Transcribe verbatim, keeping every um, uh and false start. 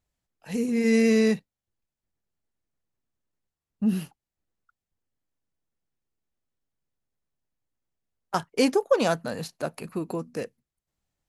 へえ。うん。あ、え、どこにあったんでしたっけ、空港って。